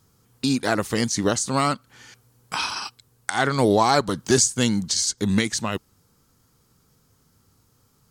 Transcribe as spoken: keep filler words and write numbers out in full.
eat at a fancy restaurant. I don't know why, but this thing just, it makes my